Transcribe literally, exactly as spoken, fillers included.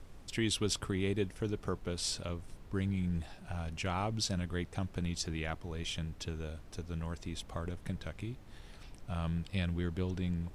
Industries was created for the purpose of bringing uh, jobs and a great company to the Appalachian, to the to the northeast part of Kentucky, um, and we're building